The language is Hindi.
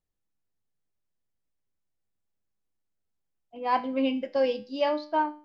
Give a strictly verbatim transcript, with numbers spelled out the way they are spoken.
यार हिंट तो एक ही है उसका।